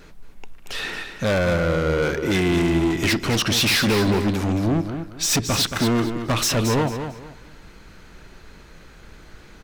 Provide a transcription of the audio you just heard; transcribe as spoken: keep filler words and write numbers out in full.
Euh, et, et je pense que si je suis là aujourd'hui devant vous, c'est parce que par sa mort,